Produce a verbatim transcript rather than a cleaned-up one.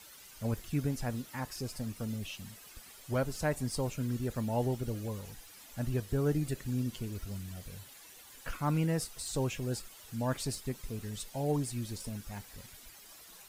and with Cubans having access to information, websites and social media from all over the world, and the ability to communicate with one another. Communist, socialist, Marxist dictators always use the same tactic.